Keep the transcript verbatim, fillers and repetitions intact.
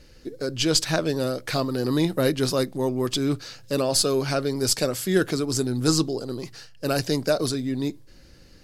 uh, just having a common enemy, right? Just like World War Two, and also having this kind of fear because it was an invisible enemy. And I think that was a unique